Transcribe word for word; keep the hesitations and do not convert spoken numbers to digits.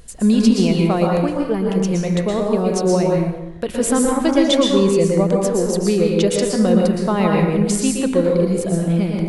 A mutineer fired point-blank at him at twelve yards away, but for some providential reason Robert's horse reared just at the moment of firing and received the bullet in his own head.